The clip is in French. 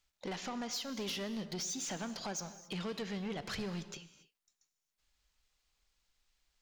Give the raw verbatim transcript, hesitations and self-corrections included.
La formation des jeunes de six à vingt-trois ans est redevenue la priorité.